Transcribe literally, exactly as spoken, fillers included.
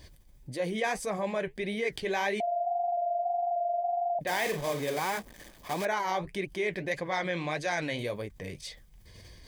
जहियासँ हमर प्रिय खिलाड़ी रिटायर भऽ गेला हमरा आब क्रिकेट देखबामे मजा नहि अबैत अछि।